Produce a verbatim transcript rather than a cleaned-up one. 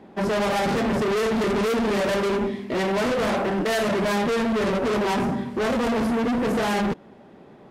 Hacemos el equilibrio en el